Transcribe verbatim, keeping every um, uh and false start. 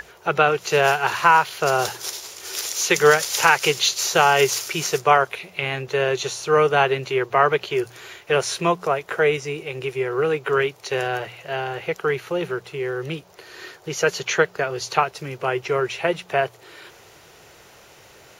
about uh, a half uh, cigarette packaged size piece of bark and uh, just throw that into your barbecue. It'll smoke like crazy and give you a really great uh, uh, hickory flavor to your meat. At least that's a trick that was taught to me by George Hedgepeth.